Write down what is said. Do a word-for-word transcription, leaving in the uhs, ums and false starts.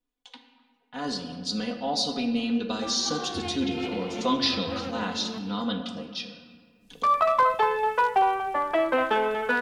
Azines may also be named by substitutive or functional class nomenclature.